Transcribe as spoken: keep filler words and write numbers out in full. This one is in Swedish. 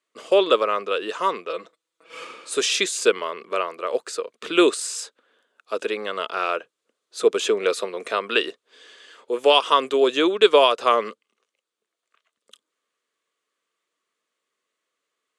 håller varandra i handen så kysser man varandra också. Plus att ringarna är så personliga som de kan bli. Och vad han då gjorde var att han